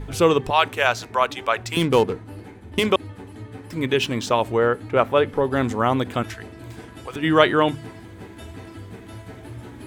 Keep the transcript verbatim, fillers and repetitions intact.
episode of the podcast is brought to you by Team Builder. Team Builder is conditioning software to athletic programs around the country. Whether you write your own